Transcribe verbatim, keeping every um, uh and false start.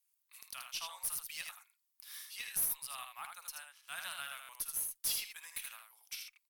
Dann schauen wir uns das Bier an. Hier ist unser Marktanteil leider, leider Gottes tief in den Keller gerutscht.